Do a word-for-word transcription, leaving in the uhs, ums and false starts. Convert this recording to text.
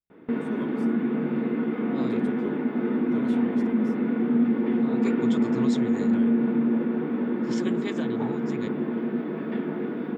そうなんですね。あ、じゃあ、ちょっと楽しみにしてます。あ、結構ちょっと楽しみで、はい。さすがにフェザーに日本人が